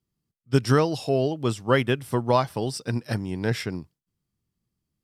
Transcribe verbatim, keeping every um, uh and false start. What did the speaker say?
The drill hall was raided for rifles and ammunition.